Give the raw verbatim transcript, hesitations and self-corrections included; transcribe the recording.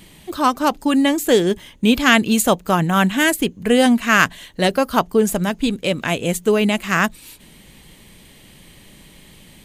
ขอขอบคุณหนังสือนิทานอีสปก่อนนอนห้าสิบเรื่องค่ะแล้วก็ขอบคุณสำนักพิมพ์ เอ็ม ไอ เอส ด้วยนะคะ